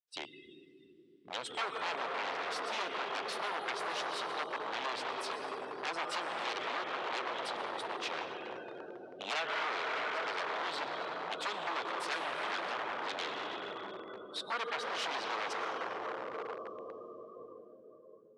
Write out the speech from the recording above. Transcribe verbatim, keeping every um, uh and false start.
Не успел Павел произнести это, как снова послышался хлопок на лестнице, а затем дверь вновь отворилась случайно. «Я открою», — сказал Кузин, ведь он был официальным директором отделения. Вскоре послышались голоса.